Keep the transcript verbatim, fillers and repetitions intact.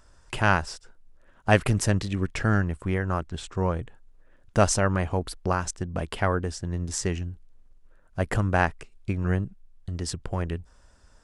Cast, I have consented to return if we are not destroyed. Thus are my hopes blasted by cowardice and indecision. I come back ignorant and disappointed.